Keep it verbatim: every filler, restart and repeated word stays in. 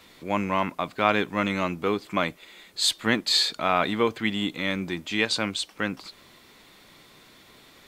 one ROM. I've got it running on both my Sprint uh, Evo three D and the G S M Sprint